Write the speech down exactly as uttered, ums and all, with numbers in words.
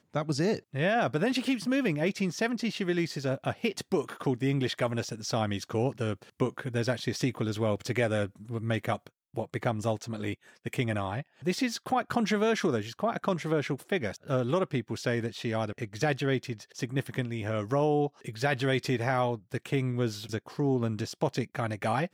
that was it. Yeah, but then she keeps moving. eighteen seventy, she releases a, a hit book called The English Governess at the Siamese Court. The book, there's actually a sequel as well. Together would make up what becomes ultimately The King and I. This is quite controversial, though. She's quite a controversial figure. A lot of people say that she either exaggerated significantly her role, exaggerated how the king was a cruel and despotic kind of guy,